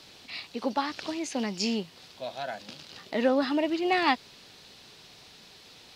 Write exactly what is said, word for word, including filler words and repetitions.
एगो बात कही सोना जी। कह रानी। रउआ हमरा भी ना